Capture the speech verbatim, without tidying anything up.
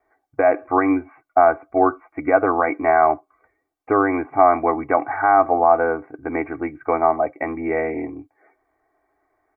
that brings uh, sports together right now during this time where we don't have a lot of the major leagues going on, like N B A and